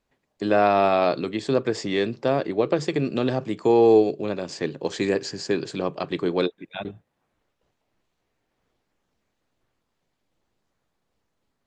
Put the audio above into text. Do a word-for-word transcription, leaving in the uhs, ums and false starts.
La, lo que hizo la presidenta, igual parece que no les aplicó un arancel, o si se, se, se los aplicó igual al final.